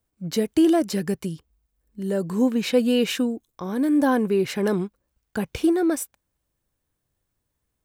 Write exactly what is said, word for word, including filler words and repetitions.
जटिलजगति लघुविषयेषु आनन्दान्वेषणं कठिनम् अस्ति।